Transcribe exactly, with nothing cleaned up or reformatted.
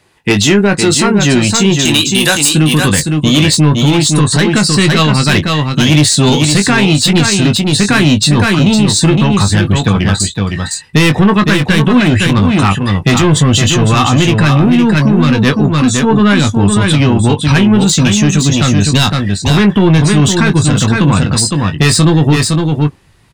じゅうがつさんじゅういちにちに離脱することで、イギリスの統一と再活性化を図り、イギリスを世界一にする、世界一の国にすると活躍しております。えー、この方一体どういう人なのか、えー、ジョンソン首相はアメリカ・ニューヨーク生まれでオックスフォード大学を卒業後、タイムズ紙に就職したんですが、コメントを捏造し解雇されたこともあります。えー、その後、